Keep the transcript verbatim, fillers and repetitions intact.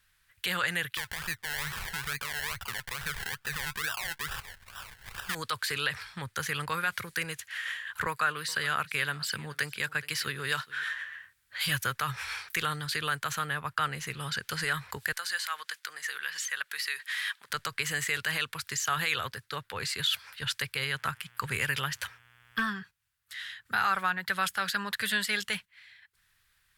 Kehoenergia muutoksille, mutta silloin kun on hyvät rutiinit ruokailuissa ja arkielämässä muutenkin ja kaikki sujuu ja, ja tota, tilanne on sillain tasainen ja vakaa, niin silloin se tosiaan, kun ketosia on saavutettu, niin se yleensä siellä pysyy. Mutta toki sen sieltä helposti saa heilautettua pois, jos, jos tekee jotakin kovin erilaista. Mm. Mä arvaan nyt jo vastauksen, mutta kysyn silti.